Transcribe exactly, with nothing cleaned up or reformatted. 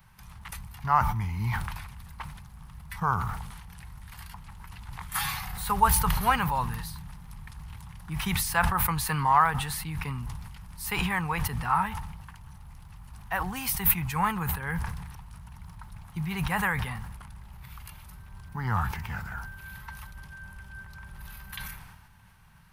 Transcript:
Not me. Her. So what's the point of all this? You keep separate from Sinmara just so you can sit here and wait to die? At least if you joined with her, you'd be together again. We are together.